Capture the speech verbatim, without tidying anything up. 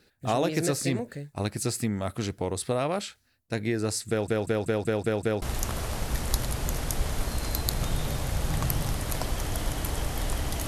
Ale keď, sa s ním, ale keď sa s tým akože porozprávaš, tak je zase veľ, veľ, veľ, veľ, veľ, veľ, veľ.